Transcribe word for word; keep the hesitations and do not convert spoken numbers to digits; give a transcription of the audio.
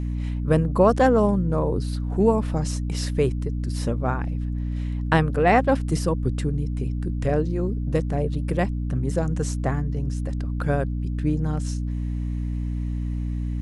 when God alone knows who of us is fated to survive. I'm glad of this opportunity to tell you that I regret the misunderstandings that occurred between us